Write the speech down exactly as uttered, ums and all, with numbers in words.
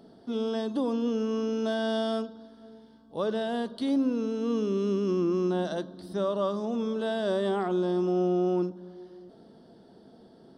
لدنا ولكن أكثرهم لا يعلمون